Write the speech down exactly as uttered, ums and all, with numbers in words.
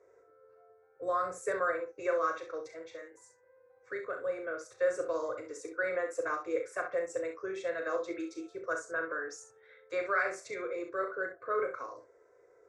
Long simmering theological tensions, frequently most visible in disagreements about the acceptance and inclusion of L G B T Q plus members, gave rise to a brokered protocol